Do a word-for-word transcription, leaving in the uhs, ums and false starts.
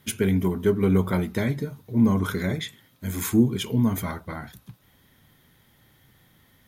Verspilling door dubbele lokaliteiten, onnodig gereis en vervoer is onaanvaardbaar.